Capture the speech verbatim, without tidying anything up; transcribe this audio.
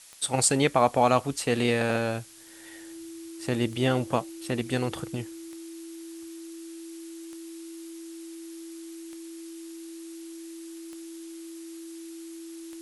se renseigner par rapport à la route si elle est, euh, si elle est bien ou pas, si elle est bien entretenue.